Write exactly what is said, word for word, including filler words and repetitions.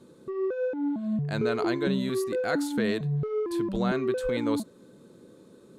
And then I'm going to use the X fade to blend between those